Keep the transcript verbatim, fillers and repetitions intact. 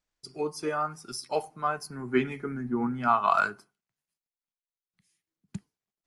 des Ozeans ist oftmals nur wenige Millionen Jahre alt.